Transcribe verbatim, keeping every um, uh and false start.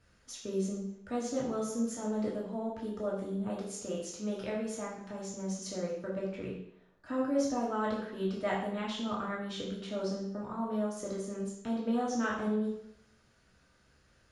For this reason, President Wilson summoned the whole people of the United States to make every sacrifice necessary for victory. Congress by law decreed that the national army should be chosen from all male citizens and males not enemy